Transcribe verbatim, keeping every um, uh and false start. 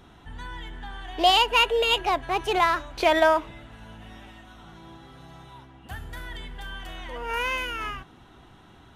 मेरे साथ मेरे घर पर चलो। चलो।